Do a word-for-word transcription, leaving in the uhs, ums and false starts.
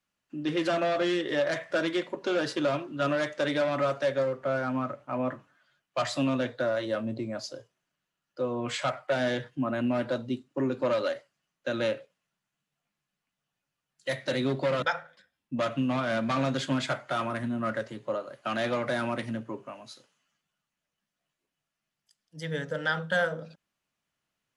দেখি জানুয়ারি এক তারিখে করতে চাইছিলাম, জানুয়ারি এক তারিখে আমার রাত এগারোটায় আমার আমার পার্সোনাল একটা ইয়া মিটিং আছে, তো সাতটায় মানে নয়টার দিক করলে করা যায়, তাহলে এক তারিখেও করা যায়, বাট বাংলাদেশ সময় সাতটা, আমার এখানে নয়টা থেকে করা যায়, কারণ এগারোটায় আমার এখানে প্রোগ্রাম আছে। জি ভাই, তো নামটা